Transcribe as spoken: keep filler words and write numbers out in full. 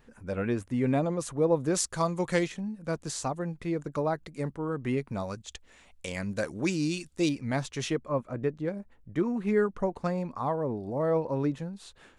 that it is the unanimous will of this convocation that the sovereignty of the Galactic Emperor be acknowledged, and that we, the Mastership of Aditya, do here proclaim our loyal allegiance